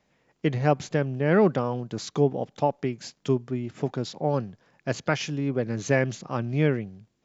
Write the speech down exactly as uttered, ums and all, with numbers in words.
It helps them narrow down the scope of topics to be focused on, especially when exams are nearing.